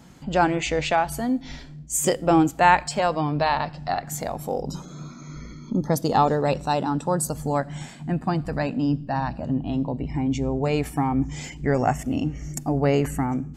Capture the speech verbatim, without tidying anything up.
Janu Shirshasan. Sit bones back, tailbone back, exhale, fold. And press the outer right thigh down towards the floor and point the right knee back at an angle behind you, away from your left knee, away from